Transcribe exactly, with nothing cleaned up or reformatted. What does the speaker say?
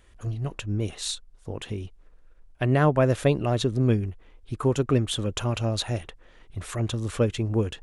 Only not to miss, thought he. And now by the faint light of the moon he caught a glimpse of a Tartar's head in front of the floating wood,